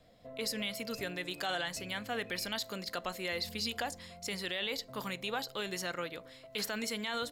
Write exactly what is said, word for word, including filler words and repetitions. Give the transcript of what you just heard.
Es una institución dedicada a la enseñanza de personas con discapacidades físicas, sensoriales, cognitivas o del desarrollo. Están diseñados